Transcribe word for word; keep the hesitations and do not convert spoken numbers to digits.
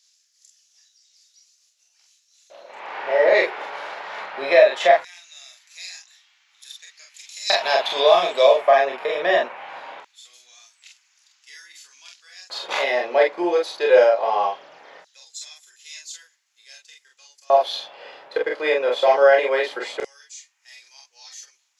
Alright, we got to check on the cat. Just picked up the cat not too long ago, finally came in. So, uh, Gary from Mudrats and Mike Gulitz did a uh, belts off for cancer. You got to take your belt offs, typically in the summer anyways, for storage. Hang them up, wash them,